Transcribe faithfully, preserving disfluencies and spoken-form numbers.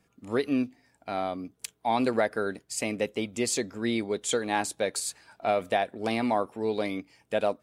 written um, on the record saying that they disagree with certain aspects of that landmark ruling that